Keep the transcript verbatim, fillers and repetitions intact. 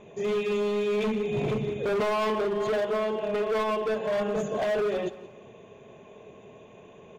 امام جوان نگاه به همسرش